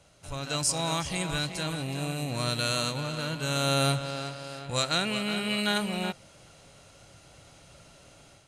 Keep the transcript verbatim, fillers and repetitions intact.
فَقَدْ صَاحِبَةً وَلَا وَلَدًا وَأَنَّهُ